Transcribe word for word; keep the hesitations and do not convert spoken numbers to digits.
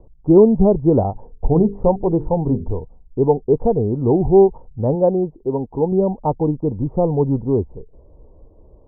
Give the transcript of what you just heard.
কেওনঝাড় জেলা খনিজ সম্পদে সমৃদ্ধ এবং এখানে লৌহ, ম্যাঙ্গানিজ এবং ক্রোমিয়াম আকরিকের বিশাল মজুদ রয়েছে।